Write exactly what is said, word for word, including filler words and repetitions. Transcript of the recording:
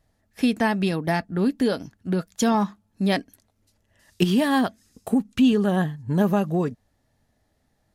Khi ta biểu đạt đối tượng được cho, nhận. Я купила новогодний.